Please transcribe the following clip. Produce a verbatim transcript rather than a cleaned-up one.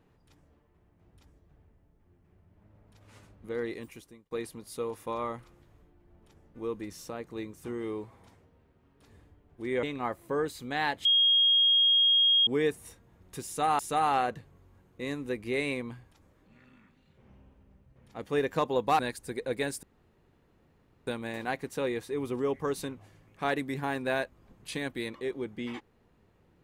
Very interesting placement so far. We'll be cycling through. We are in our first match with Tassad in the game. I played a couple of bots next to, against them, and I could tell you if it was a real person hiding behind that champion, it would be